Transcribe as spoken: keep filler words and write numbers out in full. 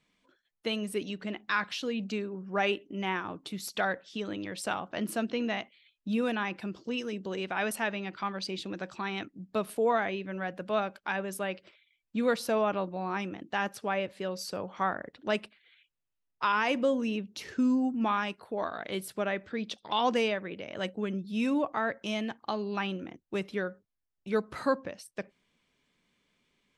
things that you can actually do right now to start healing yourself. And something that you and I completely believe. I was having a conversation with a client before I even read the book. I was like, you are so out of alignment. That's why it feels so hard. Like, I believe to my core, it's what I preach all day, every day. Like, when you are in alignment with your, your purpose, the